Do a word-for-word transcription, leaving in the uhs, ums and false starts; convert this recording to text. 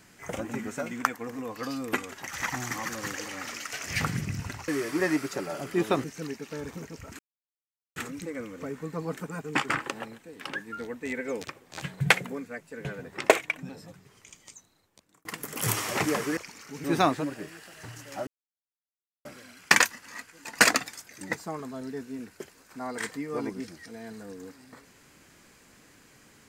కొడుకులు ఒకడు వీడియో తీపించాలా అంతే కదా పైపులతో కొడుతున్నారు అంతే దీంతో కొడితే ఇరగవు బోన్ ఫ్రాక్చర్ కాదని చూసాం సార్ చూస్తా ఉన్నా మా వీడియో తీయండి నాలుగు టీవీ వాళ్ళకి